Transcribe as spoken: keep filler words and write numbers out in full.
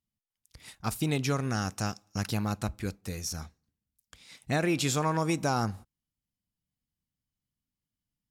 A fine giornata, la chiamata più attesa. Henry, ci sono novità.